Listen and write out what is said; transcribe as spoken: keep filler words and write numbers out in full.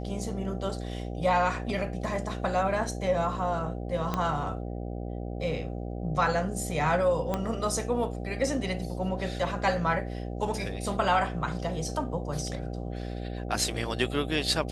quince minutos y hagas y repitas estas palabras, te vas a, te vas a eh, balancear o, o no, no sé cómo, creo que sentiré tipo como que te vas a calmar, como que sí. son palabras mágicas y eso tampoco es cierto. Así mismo, yo creo que esa